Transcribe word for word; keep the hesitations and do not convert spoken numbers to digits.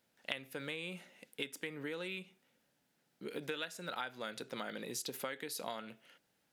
And for me, it's been really, the lesson that I've learned at the moment is to focus on